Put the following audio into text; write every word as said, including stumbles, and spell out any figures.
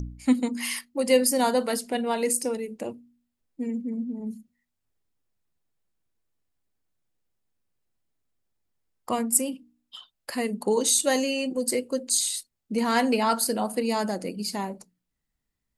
मुझे भी सुना दो बचपन वाली स्टोरी तो। हम्म हम्म हम्म। कौन सी? खरगोश वाली मुझे कुछ ध्यान नहीं, आप सुनाओ फिर याद आ जाएगी शायद।